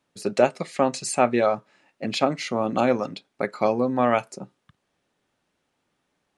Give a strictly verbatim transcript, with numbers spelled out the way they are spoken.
The Death of Francis Xavier in Shangchuan Island by Carlo Maratta.